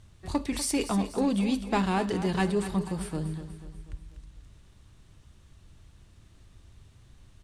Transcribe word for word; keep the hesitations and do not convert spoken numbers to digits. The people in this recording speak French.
Propulsé en haut du hit-parade des radios francophones.